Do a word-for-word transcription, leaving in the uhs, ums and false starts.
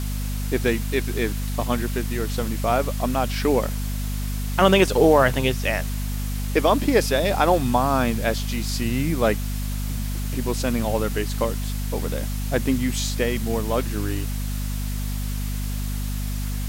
If they if if one hundred fifty or seventy-five, I'm not sure. I don't think it's or. I think it's and. If I'm P S A, I don't mind S G C like people sending all their base cards over there. I think you stay more luxury.